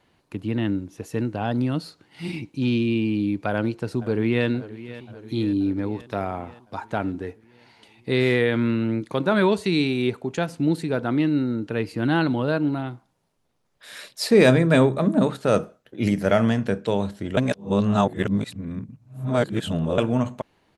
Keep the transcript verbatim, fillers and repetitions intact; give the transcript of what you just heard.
que tienen sesenta años y para mí está súper bien y me gusta bastante. Eh, contame vos si escuchás música también tradicional, moderna. Sí, a mí me, gu- a mí me gusta literalmente todo estilo. Algunos